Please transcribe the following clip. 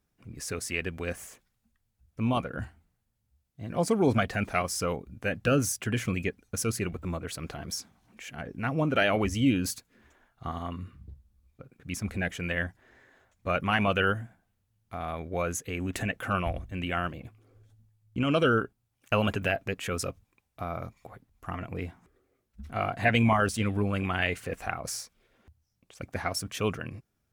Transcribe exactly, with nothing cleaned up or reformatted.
associated with the mother. And also rules my tenth house, so that does traditionally get associated with the mother sometimes. Which I, not one that I always used, um, but could be some connection there. But my mother uh, was a lieutenant colonel in the Army. You know, another element of that that shows up uh, quite prominently, uh, having Mars, you know, ruling my fifth house. It's like the house of children.